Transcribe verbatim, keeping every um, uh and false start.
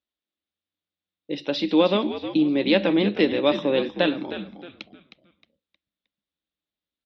Está situado inmediatamente debajo del tálamo.